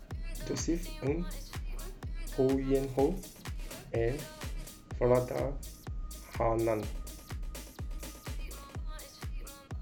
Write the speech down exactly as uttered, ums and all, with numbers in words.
Joseph Ng, Ho Yen Ho, and Farhada Hanan.